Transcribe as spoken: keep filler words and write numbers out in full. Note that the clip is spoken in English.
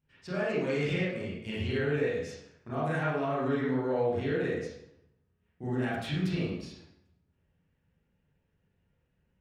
So anyway, it hit me, and here it is. We're not going to have a lot of rigmarole. Here it is. We're going to have two teams.